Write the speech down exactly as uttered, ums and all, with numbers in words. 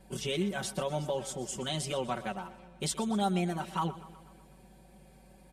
Urgell es troba amb el Solsonès i el Berguedà. És com una mena de falc.